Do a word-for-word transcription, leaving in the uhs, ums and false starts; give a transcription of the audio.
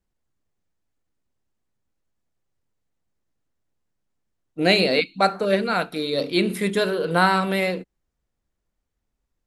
नहीं, एक बात तो है ना कि इन फ्यूचर ना हमें